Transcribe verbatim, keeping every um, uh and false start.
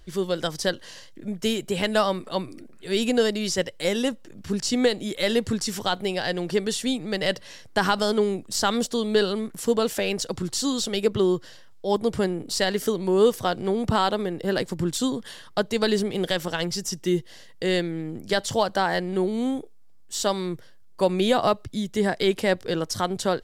i fodbold, der har fortalt, det, det handler om, om jo ikke nødvendigvis, at alle politimænd i alle politiforretninger er nogle kæmpe svin, men at der har været nogle sammenstød mellem fodboldfans og politiet, som ikke er blevet ordnet på en særlig fed måde fra nogle parter, men heller ikke fra politiet. Og det var ligesom en reference til det. Øhm, jeg tror, der er nogen, som går mere op i det her A C A B eller tretten tolv,